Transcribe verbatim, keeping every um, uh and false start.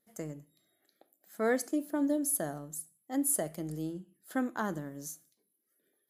firstly from themselves and secondly from others.